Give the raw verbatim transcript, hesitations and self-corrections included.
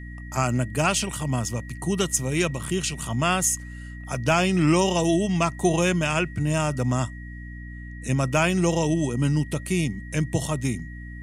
ההנהגה של חמאס והפיקוד הצבאי הבכיר של חמאס עדיין לא ראו מה קורה מעל פני האדמה. הם עדיין לא ראו, הם מנותקים, הם פוחדים.